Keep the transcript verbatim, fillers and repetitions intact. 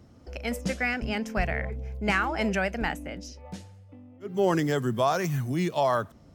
Instagram, and Twitter. Now, enjoy the message. Good morning, everybody. We are